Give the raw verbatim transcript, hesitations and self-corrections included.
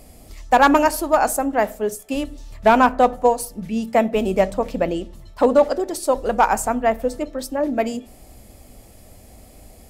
Taramanga Suba Assam Rifles ki Rana Top Post B Company da Tokibani, Taudok Adu Sok Laba Assam Rifles ki personal Mari